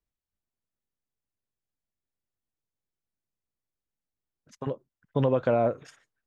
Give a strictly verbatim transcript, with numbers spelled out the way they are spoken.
その、その場から